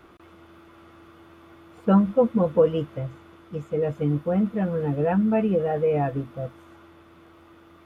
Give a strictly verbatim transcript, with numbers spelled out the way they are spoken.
Son cosmopolitas y se las encuentra en una gran variedad de hábitats.